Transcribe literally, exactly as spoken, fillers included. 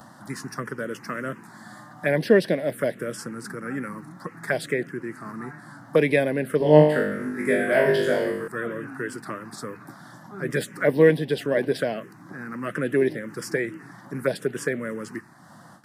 a decent chunk of that is China. And I'm sure it's going to affect us, and it's going to, you know, cascade through the economy. But again, I'm in for the long term. Again, it averages out over very long periods of time. So I just, I've learned to just ride this out, and I'm not going to do anything. I'm going to stay invested the same way I was before.